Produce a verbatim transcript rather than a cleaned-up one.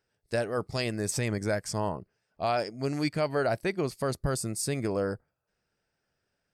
that are playing the same exact song. Uh, when we covered, I think it was First Person Singular,